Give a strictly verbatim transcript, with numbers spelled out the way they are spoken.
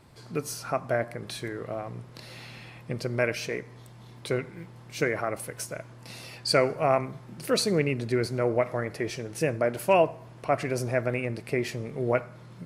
let's hop back into, um, into Metashape to show you how to fix that. So um, the first thing we need to do is know what orientation it's in. By default, Pottery doesn't have any indication what